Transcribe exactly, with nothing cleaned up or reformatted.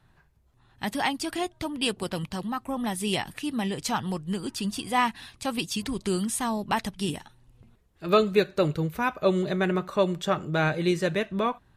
À, thưa anh, trước hết thông điệp của Tổng thống Macron là gì ạ khi mà lựa chọn một nữ chính trị gia cho vị trí thủ tướng sau ba thập kỷ ạ? Vâng, việc Tổng thống Pháp ông Emmanuel Macron chọn bà Elisabeth Borne